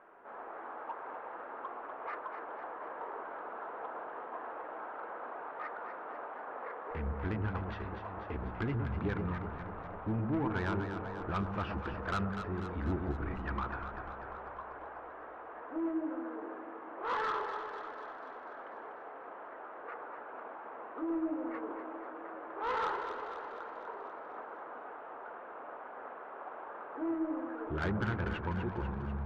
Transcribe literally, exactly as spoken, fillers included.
En plena noche, en pleno invierno, un búho real lanza su penetrante y lúgubre llamada. La hembra le responde con un